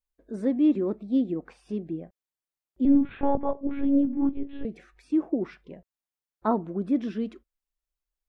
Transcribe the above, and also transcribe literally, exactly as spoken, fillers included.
заберет ее к себе. И Нушаба уже не будет жить в психушке, а будет жить